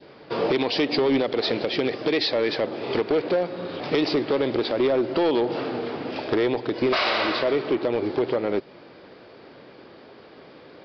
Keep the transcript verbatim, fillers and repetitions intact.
Hemos hecho hoy una presentación expresa de esa propuesta. El sector empresarial, todo, creemos que tiene que analizar esto y estamos dispuestos a analizar.